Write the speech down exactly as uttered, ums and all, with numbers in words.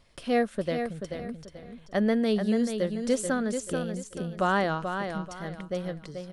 care for their contempt, and then they use their dishonest gains to buy off the contempt they have deserved.